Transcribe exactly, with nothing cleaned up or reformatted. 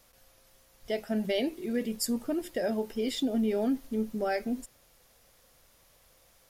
Der Konvent über die Zukunft der Europäischen Union nimmt morgen